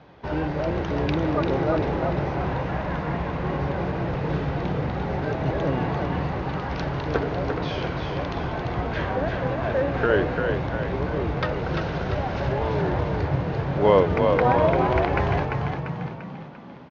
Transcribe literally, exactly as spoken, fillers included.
Crazy, crazy, crazy. Whoa, whoa, whoa.